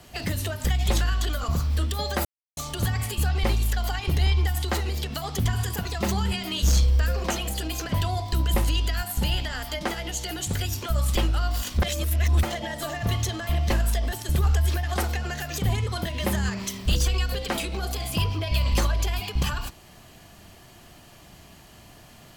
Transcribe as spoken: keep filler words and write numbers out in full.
Geküsst, du hast recht, ich warte noch. Du doofes. Du sagst, ich soll mir nichts drauf einbilden, dass du für mich gewotet hast, das habe ich auch vorher nicht. Warum klingst du nicht mehr doof? Du bist wie Darth Vader, denn deine Stimme spricht nur aus dem Off. Also hör bitte meine Platz, dann wüsstest du auch, dass ich meine Hausaufgaben mache, habe ich in der Hinrunde gesagt. Ich hänge ab mit dem Typen aus der zehnten, der gerne Kräuterecke pafft.